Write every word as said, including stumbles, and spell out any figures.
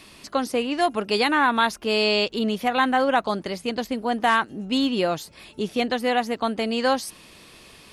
conseguido, porque ya nada más que iniciar la andadura con trescientos cincuenta vídeos y cientos de horas de contenidos